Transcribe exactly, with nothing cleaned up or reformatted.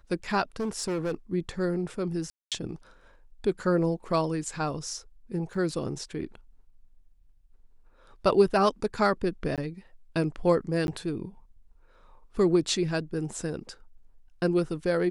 the captain's servant returned from his mission to Colonel Crawley's house in Curzon Street. But without the carpet bag and portmanteau for which she had been sent, and with a very